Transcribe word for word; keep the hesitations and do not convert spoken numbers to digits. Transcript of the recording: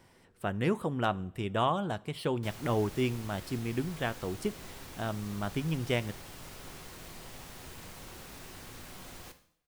Và nếu không lầm thì đó là cái show nhạc đầu tiên mà Jimmy đứng ra tổ chức um, mà Tiếng Nhân Gian